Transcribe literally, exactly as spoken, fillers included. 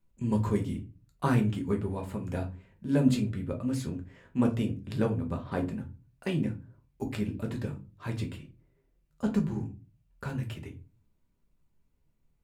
ꯃꯈꯣꯏꯒꯤ ꯑꯥꯏꯟꯒꯤ ꯑꯣꯏꯕ ꯋꯥꯐꯝꯗ ꯂꯝꯖꯤꯡꯕꯤꯕ ꯑꯃꯁꯨꯡ ꯃꯇꯦꯡ ꯂꯧꯅꯕ ꯍꯥꯏꯗꯨꯅ ꯑꯩꯅ ꯎꯀꯤꯜ ꯑꯗꯨꯗ ꯍꯥꯏꯖꯈꯤ, ꯑꯗꯨꯕꯨ ꯀꯥꯟꯅꯈꯤꯗꯦ꯫